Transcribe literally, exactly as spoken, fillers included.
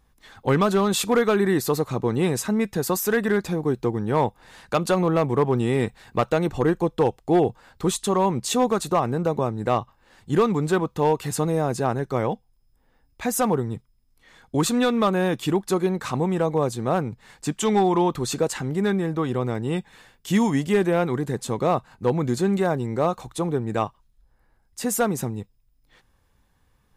얼마 전 시골에 갈 일이 있어서 가보니 산 밑에서 쓰레기를 태우고 있더군요. 깜짝 놀라 물어보니 마땅히 버릴 곳도 없고 도시처럼 치워가지도 않는다고 합니다. 이런 문제부터 개선해야 하지 않을까요? 팔삼오육님, 오십 년 만에 기록적인 가뭄이라고 하지만 집중호우로 도시가 잠기는 일도 일어나니 기후위기에 대한 우리 대처가 너무 늦은 게 아닌가 걱정됩니다. 칠삼이삼님,